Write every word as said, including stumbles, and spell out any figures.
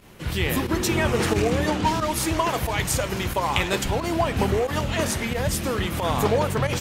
Again. The Richie Evans Memorial R O C Modified seventy-five and the Tony White Memorial S B S thirty-five. For more information,